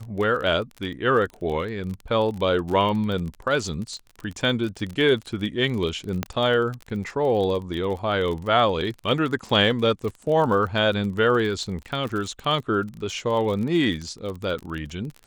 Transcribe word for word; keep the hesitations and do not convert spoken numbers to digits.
whereat the Iroquois, impelled by rum and presents, pretended to give to the English entire control of the Ohio Valley, under the claim that the former had in various encounters conquered the Shawanese of that region,